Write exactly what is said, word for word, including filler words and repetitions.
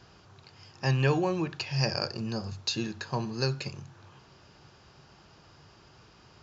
and no one would care enough to come looking.